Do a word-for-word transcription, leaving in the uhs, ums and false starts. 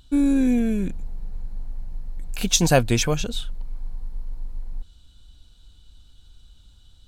Do kitchens have dishwashers?